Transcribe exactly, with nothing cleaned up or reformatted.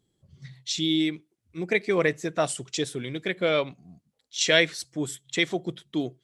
Și nu cred că e o rețetă a succesului. Nu cred că ce ai spus, ce ai făcut tu